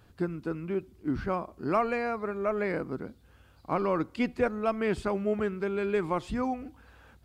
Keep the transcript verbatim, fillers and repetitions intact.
cântându așa, la lèvre, la lèvre. Alors, quitter la messe au moment de l'elevació,